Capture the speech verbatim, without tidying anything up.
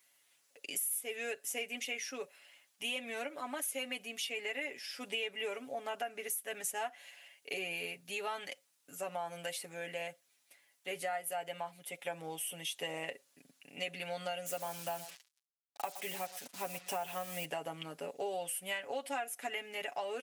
seviyor, sevdiğim şey şu diyemiyorum ama sevmediğim şeyleri şu diyebiliyorum. Onlardan birisi de mesela e, divan zamanında işte böyle Recaizade, Mahmut Ekrem olsun, işte ne bileyim onların zamanından Abdülhamit Tarhan mıydı adamın adı, o olsun. Yani o tarz kalemleri ağır